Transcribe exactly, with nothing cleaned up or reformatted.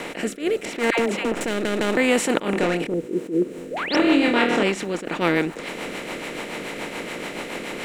has been experiencing some serious and ongoing health issues. Telling you my place was at home.